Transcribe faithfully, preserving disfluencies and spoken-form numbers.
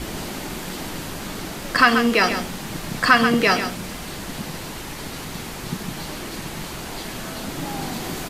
강변, 강변.